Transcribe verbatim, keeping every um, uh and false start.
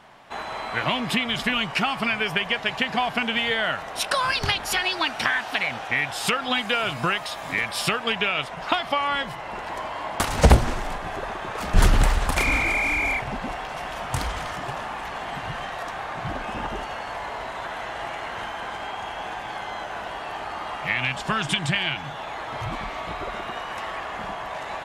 The home team is feeling confident as they get the kickoff into the air. Scoring makes anyone confident. It certainly does, Bricks. It certainly does. High five. And it's first and ten.